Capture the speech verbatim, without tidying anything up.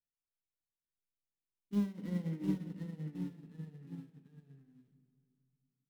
음음음음음음음.